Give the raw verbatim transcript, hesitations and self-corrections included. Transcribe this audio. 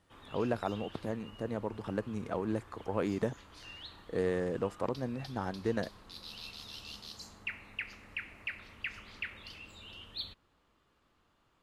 هقول لك على نقطة تاني- تانية برضو خلتني اقول لك الرأي ده. اه لو افترضنا ان احنا عندنا